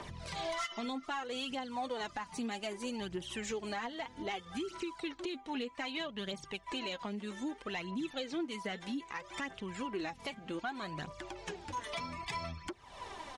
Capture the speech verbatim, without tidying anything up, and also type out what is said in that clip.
On en parlait également dans la partie magazine de ce journal, la difficulté pour les tailleurs de respecter les rendez-vous pour la livraison des habits à quatre jours de la fête de Ramadan.